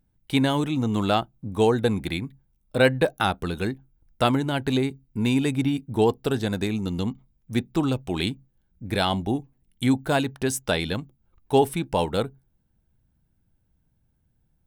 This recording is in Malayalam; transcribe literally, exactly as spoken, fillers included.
കിനൗരിൽ നിന്നുള്ള ഗോൾഡൻ ഗ്രീൻ, റെഡ് ആപ്പിളുകൾ, തമിഴ്നാട്ടിലെ നീലഗിരി ഗോത്രജനതയിൽ നിന്നും വിത്തുള്ള പുളി, ഗ്രാമ്പൂ, യൂക്കാലിപ്റ്റസ് തൈലം, കോഫി പൗഡർ